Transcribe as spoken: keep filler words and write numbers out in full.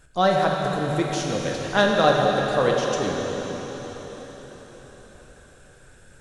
I had the conviction of it, and I've got the courage too.